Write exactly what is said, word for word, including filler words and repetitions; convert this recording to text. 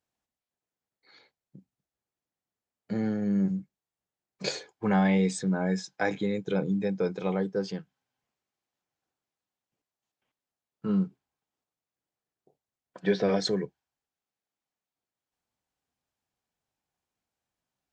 Mm, una vez, una vez alguien entró, intentó entrar a la habitación. Mm, yo estaba solo.